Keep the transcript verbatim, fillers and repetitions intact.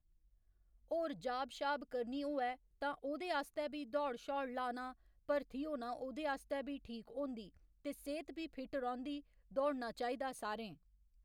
होर जाब शाब करनी होऐ तां ओह्दे आस्तै बी दौड़ शौड़ लाना भर्थी होना ओह्दे आस्तै बी ठीक होंदी ते सेह्त बी फिट रौंह्‌दी दौड़ना चाहिदा सारें